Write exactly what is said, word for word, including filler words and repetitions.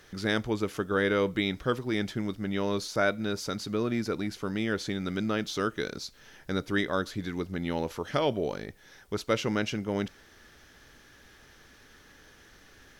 Examples of Fegredo being perfectly in tune with Mignola's sadness sensibilities, at least for me, are seen in The Midnight Circus and the three arcs he did with Mignola for Hellboy, with special mention going